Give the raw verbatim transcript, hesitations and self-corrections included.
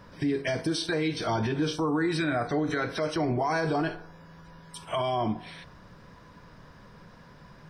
The, at this stage, I did this for a reason, and I told you I'd touch on why I done it. Um,